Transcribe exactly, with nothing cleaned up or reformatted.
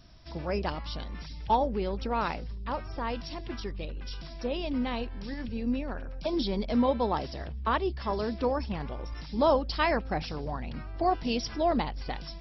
Great options: all-wheel drive, outside temperature gauge, day and night rear view mirror, engine immobilizer, body color door handles, low tire pressure warning, four-piece floor mat set,